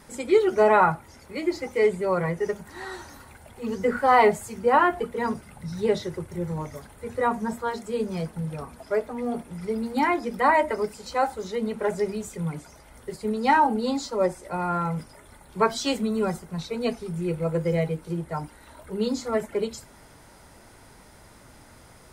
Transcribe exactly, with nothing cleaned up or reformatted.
Сидишь в горах, видишь эти озера, и ты такой, и вдыхая в себя, ты прям ешь эту природу, ты прям в наслаждении от нее. Поэтому для меня еда это вот сейчас уже не про зависимость. То есть у меня уменьшилось, а, вообще изменилось отношение к еде благодаря ретритам, уменьшилось количество